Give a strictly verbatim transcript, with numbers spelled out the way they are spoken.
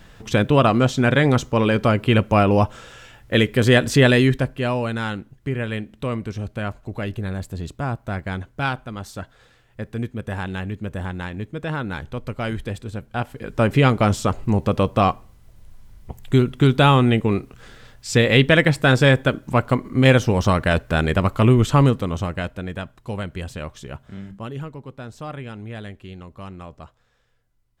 Tuodaan myös sinne rengaspuolelle jotain kilpailua, eli siellä, siellä ei yhtäkkiä ole enää Pirellin toimitusjohtaja, kuka ikinä näistä siis päättääkään, päättämässä, että nyt me tehdään näin, nyt me tehdään näin, nyt me tehdään näin. Totta kai yhteistyössä F, tai Fian kanssa, mutta tota, kyllä, kyllä tämä on niin kuin, se ei pelkästään se, että vaikka Mersu osaa käyttää niitä, vaikka Lewis Hamilton osaa käyttää niitä kovempia seoksia, mm. vaan ihan koko tämän sarjan mielenkiinnon kannalta